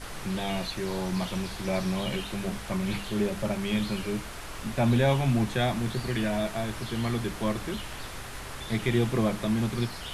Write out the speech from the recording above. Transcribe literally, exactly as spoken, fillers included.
gimnasio, masa muscular, ¿no? Es como también es prioridad para mí, entonces también le hago con mucha, mucha prioridad a este tema de los deportes. He querido probar también otros